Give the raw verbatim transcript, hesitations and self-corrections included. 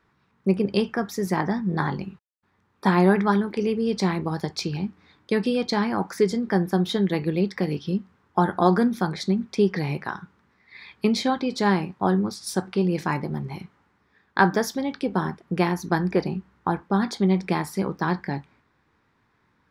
लेकिन एक कप से ज़्यादा ना लें। थायराइड वालों के लिए भी ये चाय बहुत अच्छी है क्योंकि ये चाय ऑक्सीजन कंजम्पशन रेगुलेट करेगी और ऑर्गन फंक्शनिंग ठीक रहेगा। इन शॉर्ट ये चाय ऑलमोस्ट सबके लिए फ़ायदेमंद है। अब दस मिनट के बाद गैस बंद करें और पाँच मिनट गैस से उतार कर